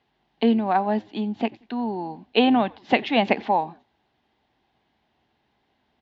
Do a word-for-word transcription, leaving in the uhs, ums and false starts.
Eh no, I was in sec two eh no sec three and sec four